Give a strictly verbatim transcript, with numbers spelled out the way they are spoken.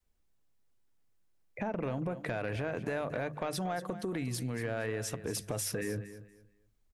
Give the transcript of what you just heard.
Caramba, cara, já é, é quase um ecoturismo já esse, esse passeio.